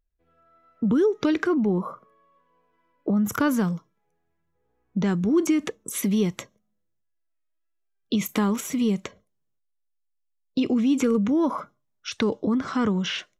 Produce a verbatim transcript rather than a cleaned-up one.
Был только Бог. Он сказал: «Да будет свет». И стал свет. И увидел Бог, что он хорош.